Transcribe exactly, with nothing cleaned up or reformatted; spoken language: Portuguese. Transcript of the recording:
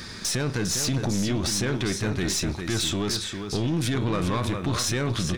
cento e cinco mil cento e oitenta e cinco pessoas, ou um vírgula nove por cento do